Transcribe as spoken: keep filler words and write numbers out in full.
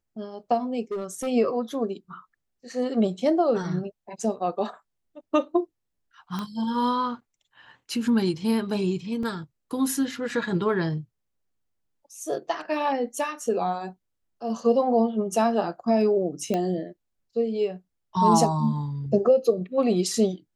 呃，当那个 C E O 助理嘛，就是每天都有人嗯，来做报告。啊，就是每天每天呐，公司是不是很多人？是大概加起来，呃，合同工什么加起来快有五千人，所以能想哦，整个总部里是